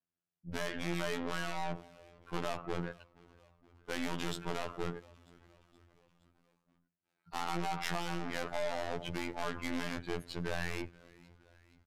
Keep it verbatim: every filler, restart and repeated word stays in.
then you may well put up with it. Then you'll just put up with it. I'm not trying at all to be argumentative today.